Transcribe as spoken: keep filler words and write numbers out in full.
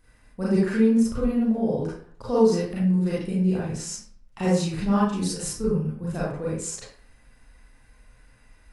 When the cream is put in a mold, close it and move it in the ice, as you cannot use a spoon without waste.